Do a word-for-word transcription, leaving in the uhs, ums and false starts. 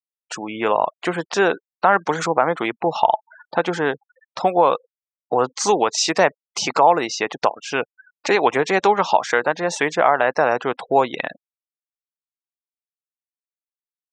主义了。就是这当然不是说完美主义不好，它就是通过我的自我期待提高了一些，就导致这些，我觉得这些都是好事，但这些随之而来带来就是拖延。